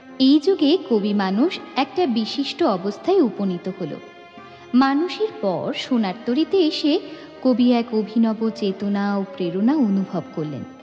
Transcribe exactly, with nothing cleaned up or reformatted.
এই যুগে কবি মানুষ একটা বিশিষ্ট অবস্থায় উপনীত হল। মানুষের পর সোনার তরীতে এসে কবি এক অভিনব চেতনা ও প্রেরণা অনুভব করলেন।